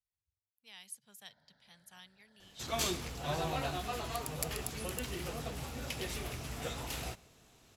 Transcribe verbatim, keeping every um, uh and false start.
Yeah, I suppose that depends on your niche. 아.